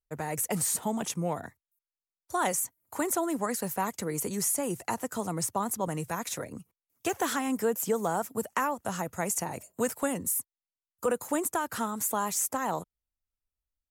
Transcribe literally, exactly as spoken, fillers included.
bags, and so much more. Plus, Quince only works with factories that use safe, ethical, and responsible manufacturing. Get the high-end goods you'll love without the high price tag with Quince. Go to quince.com slash style